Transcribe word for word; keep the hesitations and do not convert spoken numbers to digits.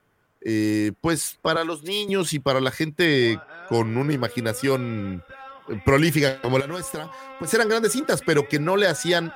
eh, pues para los niños y para la gente con una imaginación prolífica como la nuestra, pues eran grandes cintas, pero que no le hacían